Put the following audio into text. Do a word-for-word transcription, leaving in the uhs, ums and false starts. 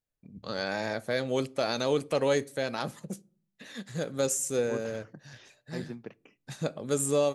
آه، فاهم، قلت انا قلت رايت فان عامة. بس وولف. آه، هايزنبرج. بالظبط.